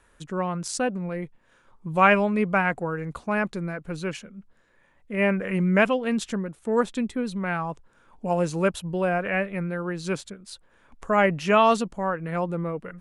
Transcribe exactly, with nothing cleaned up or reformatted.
drawn suddenly, violently backward and clamped in that position, and a metal instrument forced into his mouth while his lips bled in their resistance, pried jaws apart and held them open.